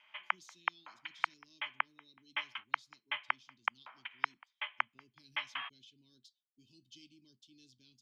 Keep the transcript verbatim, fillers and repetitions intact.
Chris Sale, as much as I love Eduardo Rodriguez, the rest of that rotation does not look great. The bullpen has some question marks. We hope J D Martinez bounce